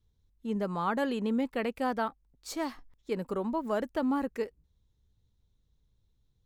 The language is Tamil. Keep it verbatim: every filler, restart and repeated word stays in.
இந்த மாடல் இனிமே கிடைக்காதாம். ச்சே, எனக்கு ரொம்ப வருத்தமா இருக்கு.